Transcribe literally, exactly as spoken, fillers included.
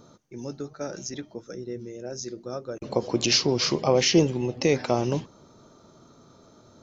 Imodoka ziri kuva i Remera ziri guhagarikwa ku Gishushu abashinzwe umutekano